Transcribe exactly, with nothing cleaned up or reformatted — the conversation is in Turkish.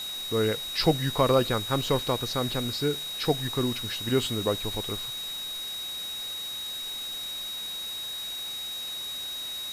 Böyle çok yukarıdayken hem surf tahtası hem kendisi çok yukarı uçmuştu. Biliyorsundur belki o fotoğrafı.